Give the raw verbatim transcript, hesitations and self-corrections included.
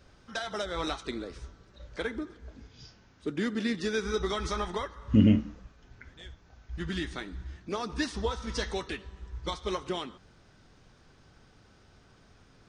Die but have everlasting life. Correct, brother? So do you believe Jesus is the begotten Son of God? Mm-hmm. You believe, fine. Now this verse which I quoted, Gospel of John,